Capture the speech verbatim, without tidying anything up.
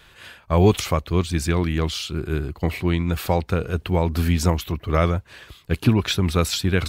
Há outros fatores, diz ele, e eles uh, confluem na falta atual de visão estruturada. Aquilo a que estamos a assistir é